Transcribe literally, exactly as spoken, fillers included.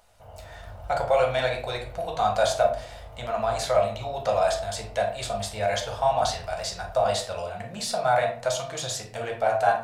Aika paljon meilläkin kuitenkin puhutaan tästä nimenomaan Israelin juutalaisten ja sitten islamistijärjestö Hamasin välisinä taisteluina. Niin missä määrin tässä on kyse sitten ylipäätään